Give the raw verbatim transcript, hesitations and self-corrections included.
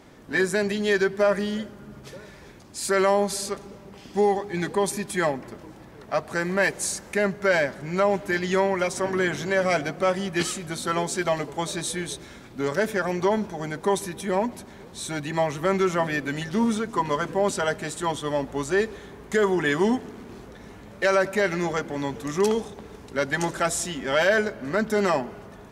Les indignés de Paris se lancent pour une constituante. Après Metz, Quimper, Nantes et Lyon, l'Assemblée générale de Paris décide de se lancer dans le processus de référendum pour une constituante ce dimanche vingt-deux janvier deux mille douze comme réponse à la question souvent posée « Que voulez-vous ?» et à laquelle nous répondons toujours « La démocratie réelle maintenant ».